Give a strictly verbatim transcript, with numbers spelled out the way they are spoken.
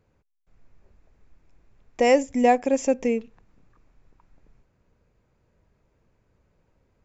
тест для красоты